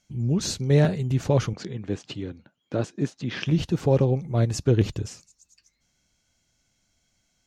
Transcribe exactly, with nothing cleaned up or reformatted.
muss mehr in die Forschung investieren. Das ist die schlichte Forderung meines Berichtes.